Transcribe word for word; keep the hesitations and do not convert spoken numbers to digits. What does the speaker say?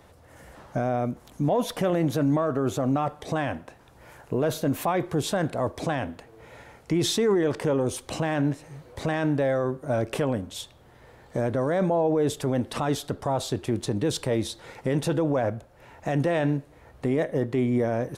Uh, most killings and murders are not planned. Less than five percent are planned. These serial killers plan, plan their uh, killings. Uh, their M O is to entice the prostitutes, in this case, into the web, and then the, uh, the uh,